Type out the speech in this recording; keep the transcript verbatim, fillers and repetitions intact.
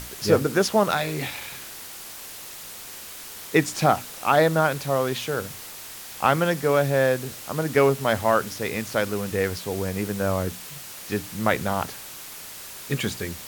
So, yeah. But this one, I, it's tough. I am not entirely sure. I'm going to go ahead. I'm going to go with my heart and say Inside Llewyn Davis will win, even though I it might not. Interesting.